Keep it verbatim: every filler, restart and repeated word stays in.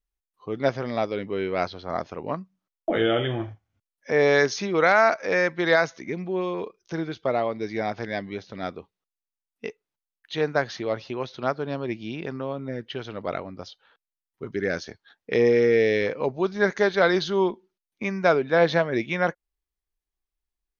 χωρίς να θέλω να τον υποβιβάσω σαν άνθρωπο. Όχι, άλλη μου. Ε, σίγουρα ε, επηρεάστηκε από τρίτους παράγοντες για να θέλει να μπει στο ΝΑΤΟ. Ε, και εντάξει, ο αρχηγός του ΝΑΤΟ είναι η Αμερική, ενώ είναι ποιος είναι ο παράγοντας που επηρεάσει. Ε, ο Πούτιν έρχεται και λέει σου, είναι τα δουλειά της Αμερικής,